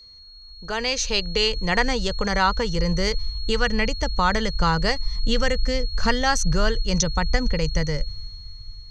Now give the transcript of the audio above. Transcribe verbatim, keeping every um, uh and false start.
கணேஷ் ஹெக்டே நடன இயக்குனராக இருந்து இவர் நடித்த பாடலுக்காக இவருக்கு 'கல்லாஸ் கேர்ள்' என்ற பட்டம் கிடைத்தது.